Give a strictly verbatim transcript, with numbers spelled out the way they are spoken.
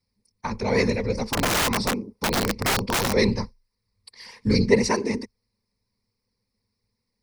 a través de la plataforma de Amazon poner mis productos a la venta. Lo interesante de este